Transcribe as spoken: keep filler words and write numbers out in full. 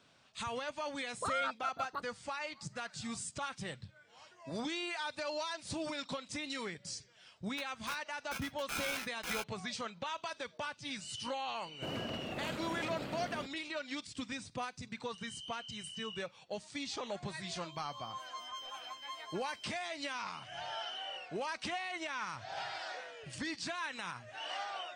However, we are saying, Baba, the fight that you started, we are the ones who will continue it. We have had other people saying they are the opposition. Baba, the party is strong. And we will onboard a million youths to this party because this party is still the official opposition, Baba. Wakenya! Wakenya! Vijana!